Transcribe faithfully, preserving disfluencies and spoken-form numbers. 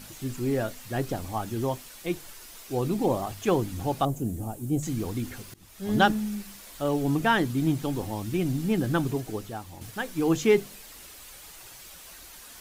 实主义来讲的话，就是说，哎，我如果救你或帮助你的话，一定是有利可图。嗯、那呃，我们刚才林林总总哈念念了那么多国家哈，那有些